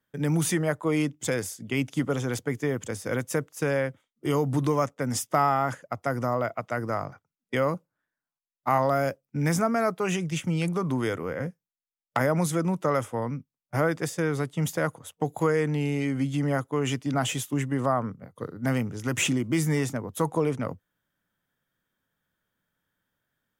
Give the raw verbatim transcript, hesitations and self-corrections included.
nemusím jako jít přes gatekeepers, respektive přes recepce, jo, budovat ten vztah a tak dále a tak dále, jo. Ale neznamená to, že když mi někdo důvěruje a já mu zvednu telefon, helejte se, zatím jste jako spokojený, vidím jako, že ty naši služby vám, jako, nevím, zlepšili biznis nebo cokoliv, nebo